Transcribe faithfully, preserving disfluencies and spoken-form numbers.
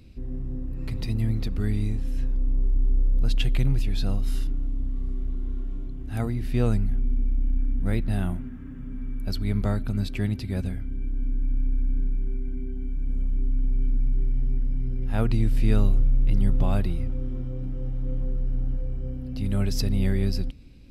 Continuing to breathe, let's check in with yourself. How are you feeling right now as we embark on this journey together? How do you feel in your body? Do you notice any areas of